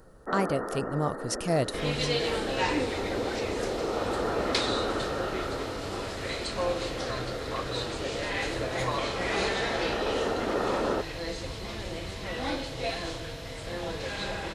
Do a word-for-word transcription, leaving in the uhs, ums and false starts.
I don't think the mark was cared for.